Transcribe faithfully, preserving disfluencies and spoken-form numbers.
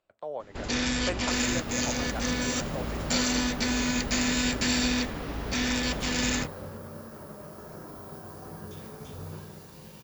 โต้เนี่ยเป็นคำเตือนที่ออกมาจากโต้